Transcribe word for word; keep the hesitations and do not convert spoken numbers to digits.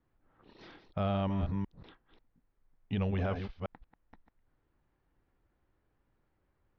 Um, you know, we have